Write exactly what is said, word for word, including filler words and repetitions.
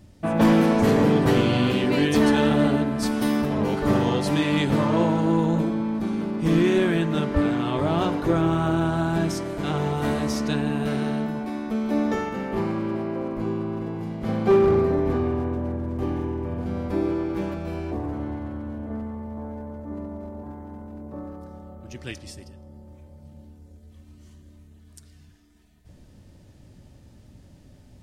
Till he returns or calls me home, here in the power of Christ I stand. Would you please be seated?